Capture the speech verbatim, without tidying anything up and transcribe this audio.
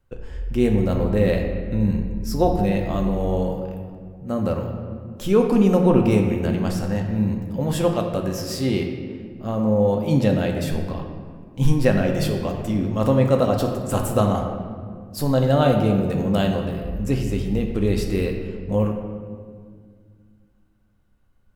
ゲームなので、うん、すごくね、あのー、なんだろう、記憶に残るゲームになりましたね。うん、面白かったですし、あのー、いいんじゃないでしょうか。いいんじゃないでしょうかっていうまとめ方がちょっと雑だな。そんなに長いゲームでもないので、ぜひぜひね、プレイしてもら